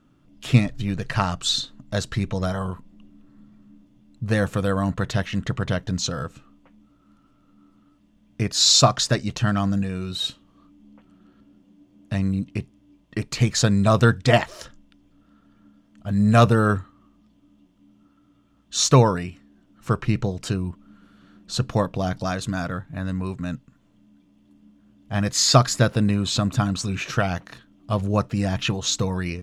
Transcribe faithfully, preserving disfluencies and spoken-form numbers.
can't view the cops as people that are there for their own protection, to protect and serve. It sucks that you turn on the news and it it takes another death, another story for people to support Black Lives Matter and the movement. And it sucks that the news sometimes lose track of what the actual story